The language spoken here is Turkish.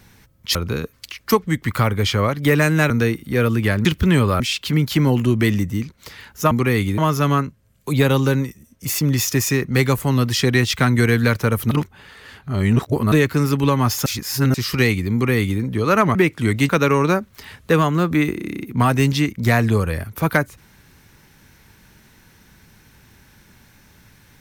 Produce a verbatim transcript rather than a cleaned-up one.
Çok büyük bir kargaşa var. Gelenler de yaralı gelmiş. Çırpınıyorlarmış. Kimin kim olduğu belli değil. Zaman buraya gidip zaman zaman o yaralıların isim listesi megafonla dışarıya çıkan görevliler tarafından ona yakınızı bulamazsanız şuraya gidin, buraya gidin diyorlar ama bekliyor. Gece kadar orada devamlı bir madenci geldi oraya. Fakat